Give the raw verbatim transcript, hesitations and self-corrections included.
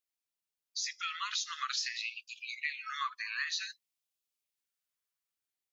Si pel març no marcegen i per l'abril no abril·legen...